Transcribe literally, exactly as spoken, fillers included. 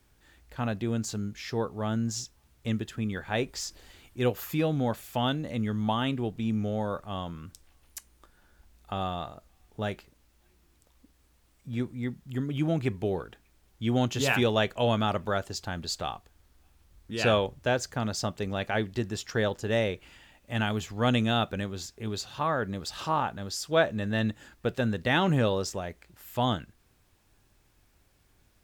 kind of doing some short runs in between your hikes, it'll feel more fun and your mind will be more um uh like you you you you won't get bored. You won't just yeah. feel like, oh, I'm out of breath, it's time to stop. Yeah. So that's kind of something. Like I did this trail today and I was running up and it was it was hard and it was hot and I was sweating, and then but then the downhill is like fun.